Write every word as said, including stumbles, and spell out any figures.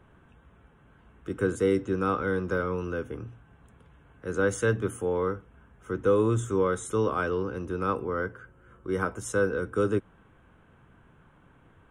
because they do not earn their own living. As I said before, for those who are still idle and do not work, we have to set a good example.